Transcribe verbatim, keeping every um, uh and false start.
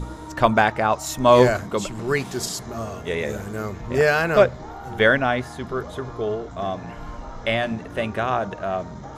come back out, smoke. Yeah, go back. Reeked of smoke. Yeah, yeah, yeah, yeah. I know. Yeah, yeah I know. But very nice, super, super cool. Um, and thank God, um,